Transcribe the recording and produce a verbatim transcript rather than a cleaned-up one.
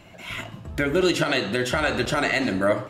They're literally trying to, they're trying to, they're trying to end him, bro.